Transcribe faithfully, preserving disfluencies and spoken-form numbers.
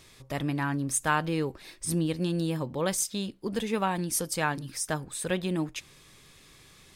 V terminálním stádiu zmírnění jeho bolestí, udržování sociálních vztahů s rodinou